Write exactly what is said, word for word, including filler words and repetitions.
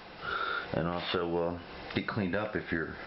and also uh, get cleaned up if you're